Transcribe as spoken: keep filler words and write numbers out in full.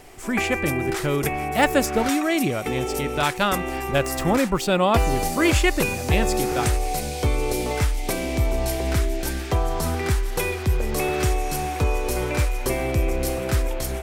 free shipping with the code F S W radio at manscaped dot com. That's twenty percent off with free shipping at manscaped dot com.